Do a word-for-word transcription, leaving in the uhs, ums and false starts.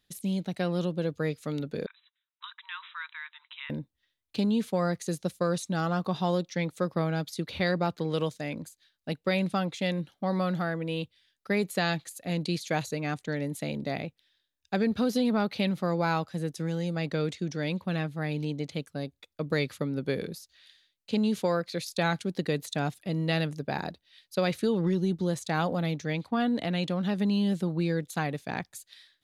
Just need like a little bit of break from the booze. Look no further than Kin. Kin Euphorics is the first non-alcoholic drink for grown-ups who care about the little things, like brain function, hormone harmony, great sex, and de-stressing after an insane day. I've been posting about Kin for a while because it's really my go-to drink whenever I need to take like a break from the booze. Kin Euphorics are stacked with the good stuff and none of the bad. So I feel really blissed out when I drink one and I don't have any of the weird side effects.